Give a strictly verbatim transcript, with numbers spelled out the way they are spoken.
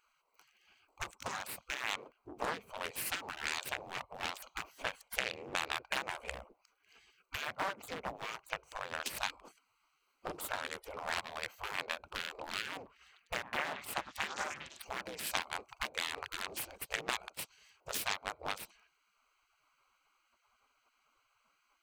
Of course, I am briefly summarizing what was a fifteen-minute interview. I urge you to watch it for yourself. I'm sure you can readily find it online. It aired September twenty-seventh, again on sixty minutes. The segment was